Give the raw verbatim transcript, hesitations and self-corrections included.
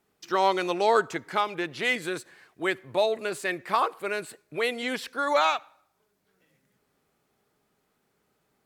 strong in the Lord to come to Jesus with boldness and confidence when you screw up.